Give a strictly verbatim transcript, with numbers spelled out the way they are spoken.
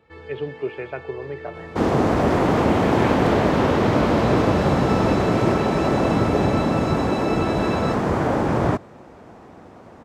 És un procés econòmicament.